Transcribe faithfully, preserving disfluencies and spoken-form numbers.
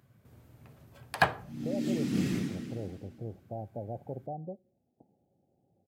Vas cortando